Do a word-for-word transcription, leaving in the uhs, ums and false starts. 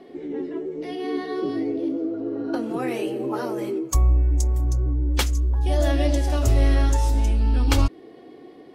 Amore, you wildin'. Your loving just confused me no more.